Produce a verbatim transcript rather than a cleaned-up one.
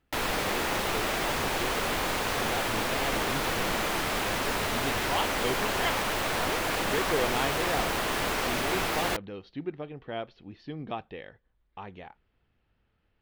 Rico and I made out. We made fun of those stupid fucking preps. We soon got there. I got.